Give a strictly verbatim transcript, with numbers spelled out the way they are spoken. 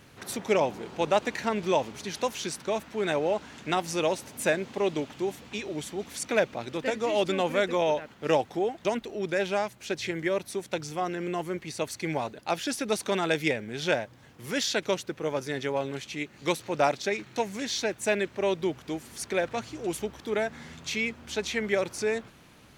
cukrowy, podatek handlowy. Przecież to wszystko wpłynęło na wzrost cen produktów i usług w sklepach. Do tego od nowego roku rząd uderza w przedsiębiorców tak zwanym nowym pisowskim ładem. A wszyscy doskonale wiemy, że wyższe koszty prowadzenia działalności gospodarczej to wyższe ceny produktów w sklepach i usług, które ci przedsiębiorcy